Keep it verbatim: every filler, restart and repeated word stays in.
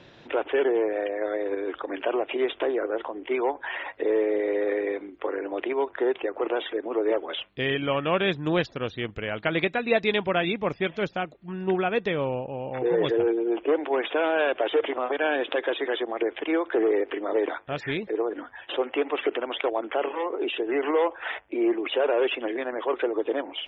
Un placer eh, comentar la fiesta y hablar contigo eh, por el motivo que te acuerdas de Muro de Aguas. El honor es nuestro siempre. Alcalde, ¿qué tal día tienen por allí? Por cierto, ¿está nubladete o, o cómo está? El, el tiempo está, pasé primavera, está casi casi más de frío que de primavera. ¿Ah, sí? Pero bueno, son tiempos que tenemos que aguantarlo y seguirlo y luchar a ver si nos viene mejor que lo que tenemos.